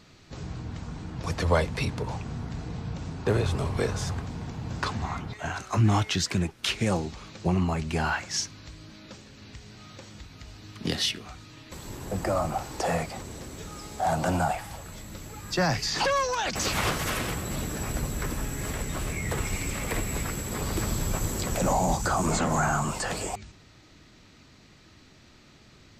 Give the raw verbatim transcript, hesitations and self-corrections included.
With the right people, there is no risk. Come on, man. I'm not just gonna kill one of my guys. Yes, you are. The gun, Tig. And the knife. Jax. Do it! It all comes around, Tiggy.